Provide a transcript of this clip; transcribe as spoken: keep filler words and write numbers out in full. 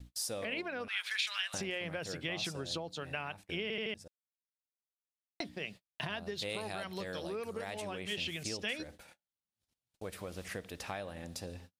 So, and even though the official N C A A investigation results are not in, I think had this uh, program looked a little like bit more like Michigan State, trip, which was a trip to Thailand to